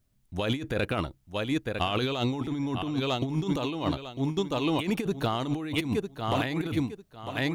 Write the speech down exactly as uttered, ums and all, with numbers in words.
വലിയ തിരക്കാണ്, വലിയ തിരക്ക്. ആളുകൾ അങ്ങോട്ടും ഇങ്ങോട്ടും ഉന്തും തള്ളുമാണ്, ഉന്തും തള്ളുമാണ്. എനിക്കത് കാണുമ്പോഴേക്കും ഭയങ്കര